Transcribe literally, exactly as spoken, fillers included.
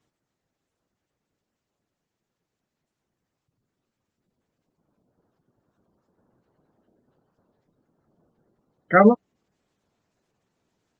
Carla?